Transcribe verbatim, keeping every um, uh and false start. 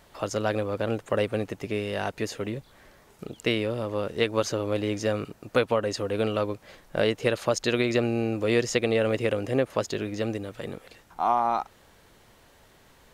खर्च लाग्ने भएको कारणले पढाइ पनि त्यतिकै आप्यो छोडियो त्यही हो अब एक वर्ष भयो मैले एक्जाम पढाइ छोडेको नि लगभग यतिखेर फर्स्ट इयरको एक्जाम भयो र सेकेन्ड इयरमा यतिखेर हुन्थ्यो नि फर्स्ट इयरको एक्जाम दिन पाइनँ मैले